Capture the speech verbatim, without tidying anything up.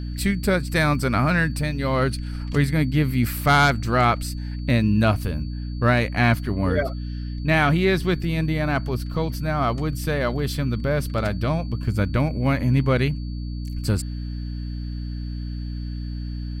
two touchdowns and one hundred ten yards, or he's going to give you five drops and nothing right afterwards. Yeah. Now, he is with the Indianapolis Colts now. I would say I wish him the best, but I don't, because I don't want anybody to